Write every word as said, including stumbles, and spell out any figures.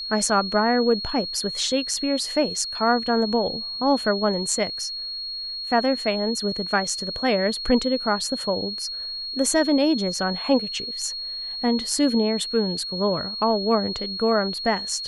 I saw briarwood pipes with Shakespeare's face carved on the bowl, all for one and six. Feather fans with advice to the players printed across the folds, the seven ages on handkerchiefs, and souvenir spoons galore, all warranted Gorham's best.